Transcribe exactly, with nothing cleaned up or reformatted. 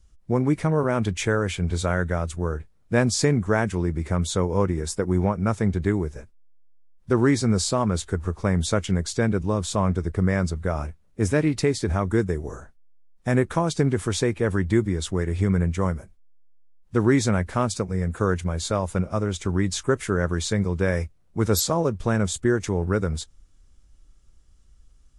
When we come around to cherish and desire God's word, then sin gradually becomes so odious that we want nothing to do with it. The reason the psalmist could proclaim such an extended love song to the commands of God, is that he tasted how good they were. And it caused him to forsake every dubious way to human enjoyment. The reason I constantly encourage myself and others to read Scripture every single day, with a solid plan of spiritual rhythms,